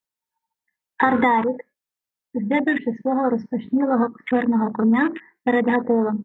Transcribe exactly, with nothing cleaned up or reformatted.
Ардарік, зведивши свого розпашнілого чорного коня перед Гатилом,